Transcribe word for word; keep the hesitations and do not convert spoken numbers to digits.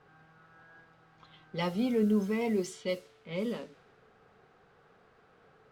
La ville nouvelle s'est, elle